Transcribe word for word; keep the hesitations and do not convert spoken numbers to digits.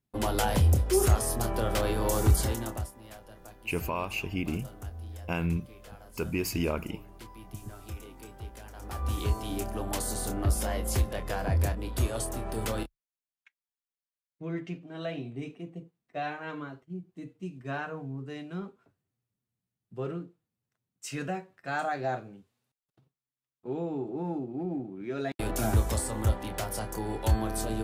Jafar Shahidi and Tabir Yagi. पुल टिप्नलाई हिँडेकै त्यो काँडामाथि त्यति गाह्रो हुँदैन, बरु छिर्दा कारागार नि। ओ ओ ओ यो लाइन कसम र पिपाचाको अमर छ।